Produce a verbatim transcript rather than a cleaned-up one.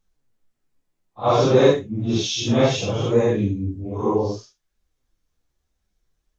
عشر دقايق مش ماشي، عشر دقايق بالميكروباص.